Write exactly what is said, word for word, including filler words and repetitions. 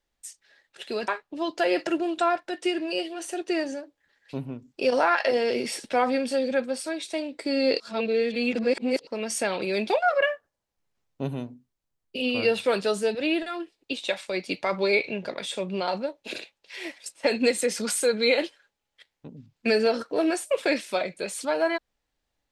Porque eu até voltei a perguntar para ter mesmo a certeza. Uhum. E lá, eh, se- para ouvirmos as gravações, tem que abrir uma reclamação. E eu então Uhum. E Claro. eles, pronto, eles abriram, isto já foi tipo à bué, nunca mais soube nada, portanto nem sei se vou saber, Uhum. mas a reclamação foi feita. Se vai dar